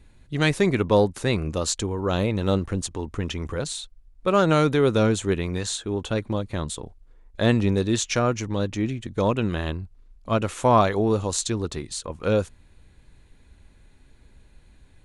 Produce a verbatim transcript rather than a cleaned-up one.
You may think it a bold thing thus to arraign an unprincipled printing press, but I know there are those reading this who will take my counsel, and in the discharge of my duty to God and man, I defy all the hostilities of earth